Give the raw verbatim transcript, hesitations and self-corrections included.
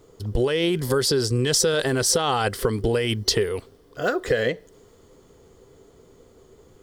Blade versus Nissa and Assad from Blade two. Okay.